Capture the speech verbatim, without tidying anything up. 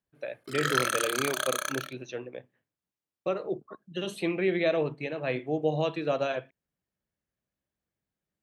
है, डेढ़ दो घंटे लगेंगे ऊपर मुश्किल से चढ़ने में। पर ऊपर जो सीनरी वगैरह होती है ना भाई, वो बहुत ही ज्यादा है।